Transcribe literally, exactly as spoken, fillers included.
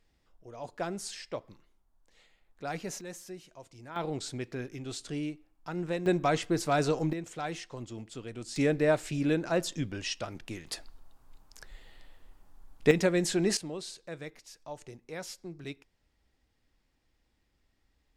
oder auch ganz stoppen. Gleiches lässt sich auf die Nahrungsmittelindustrie anwenden, beispielsweise um den Fleischkonsum zu reduzieren, der vielen als Übelstand gilt. Der Interventionismus erweckt auf den ersten Blick